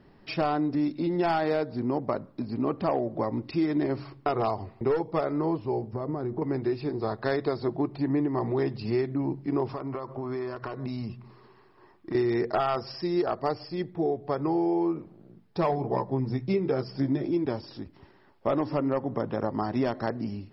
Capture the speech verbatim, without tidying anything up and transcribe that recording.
Shandi inyaya dzinotaurwa mu T N F ndo panozobva ma recommendations akaita sekuti minimum wage yedu inofanira kuve yakadii. E, asi hapasipo panotaurwa kunzi industry ne industry vanofanira kubhadhara mari yakadii.